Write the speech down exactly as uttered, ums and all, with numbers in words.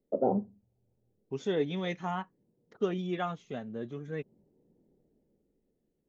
我懂。不是因为他特意让选的就是那